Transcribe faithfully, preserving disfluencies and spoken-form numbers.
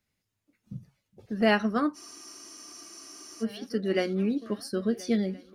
Vers vingt heures, profite de la nuit pour se retirer.